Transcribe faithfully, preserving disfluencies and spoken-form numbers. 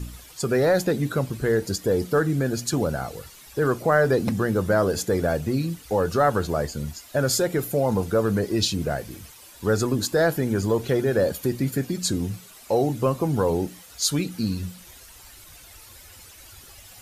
So they ask that you come prepared to stay thirty minutes to an hour. They require that you bring a valid state I D or a driver's license and a second form of government-issued I D. Resolute Staffing is located at fifty fifty-two Old Buncombe Road, Suite E,